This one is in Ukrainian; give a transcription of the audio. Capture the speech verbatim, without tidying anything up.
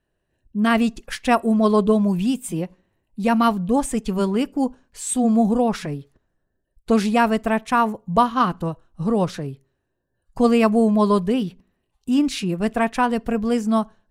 Навіть ще у молодому віці я мав досить велику суму грошей. Тож я витрачав багато грошей. Коли я був молодий, інші витрачали приблизно